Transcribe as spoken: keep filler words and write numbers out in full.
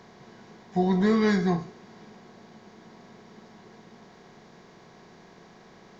Pour deux raisons.